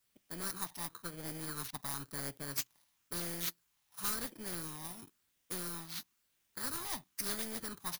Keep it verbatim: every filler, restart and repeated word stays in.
I might have to call me off about it, because is hard at now is, I don't know, dealing with imposter